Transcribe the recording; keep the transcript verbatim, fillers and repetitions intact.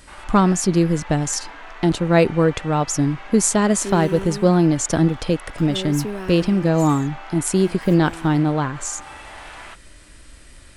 promised to do his best and to write word to Robson, who, satisfied with his willingness to undertake the commission, bade him go on and see if he could not find the lass.